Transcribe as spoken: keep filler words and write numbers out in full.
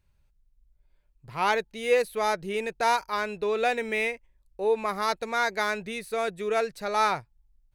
भारतीय स्वाधीनता आन्दोलनमे ओ महात्मा गाँधीसँ जुड़ल छलाह।